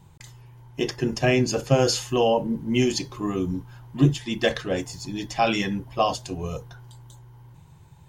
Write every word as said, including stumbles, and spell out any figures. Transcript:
It contains a first-floor music room richly decorated in Italian plasterwork.